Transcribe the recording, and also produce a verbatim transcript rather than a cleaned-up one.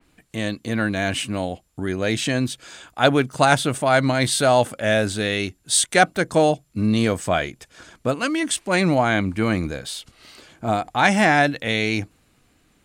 in international relations. I would classify myself as a skeptical neophyte. But let me explain why I'm doing this. Uh, I had a